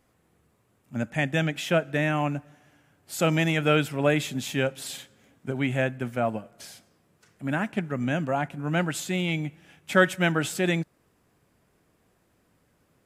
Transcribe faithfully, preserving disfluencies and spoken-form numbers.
And the pandemic shut down so many of those relationships that we had developed. I mean, I can remember, I can remember seeing church members sitting